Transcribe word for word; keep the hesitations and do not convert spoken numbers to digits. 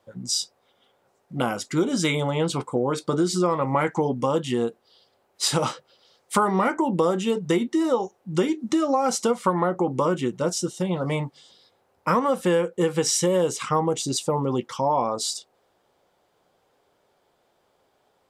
Not as good as Aliens, of course, but this is on a micro budget. So for a micro budget, they did they did a lot of stuff for a micro budget. That's the thing. I mean, I don't know if it if it says how much this film really cost.